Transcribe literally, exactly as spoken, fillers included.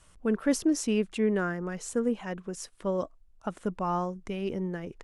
When Christmas Eve drew nigh, my silly head was full of the ball day and night.